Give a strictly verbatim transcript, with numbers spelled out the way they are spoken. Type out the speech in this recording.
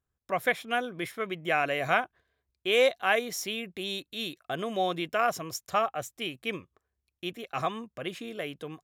Professional विश्वविद्यालयः AICTE. अनुमोदिता संस्था अस्ति किम् इति अहं परिशीलयितुम्